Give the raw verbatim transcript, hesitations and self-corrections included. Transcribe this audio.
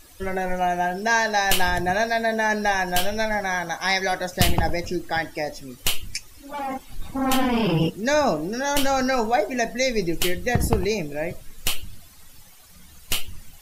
I have a lot of stamina. I bet you can't catch me. No, no, no, no. Why will I play with you, kid? That's so lame, right?